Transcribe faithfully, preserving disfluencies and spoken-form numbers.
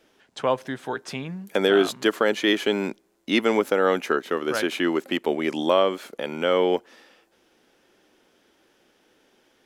twelve through fourteen. And there um, is differentiation even within our own church over this right. issue with people we love and know.